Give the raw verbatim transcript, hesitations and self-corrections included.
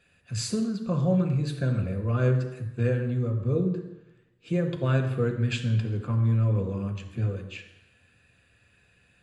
As soon as Pahom and his family arrived at their new abode, he applied for admission into the commune of a large village.